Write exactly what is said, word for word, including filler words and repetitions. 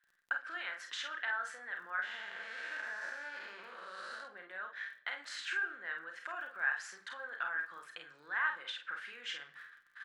A glance showed Allison that Mark had a window and strewn them with photographs and toilet articles in lavish profusion.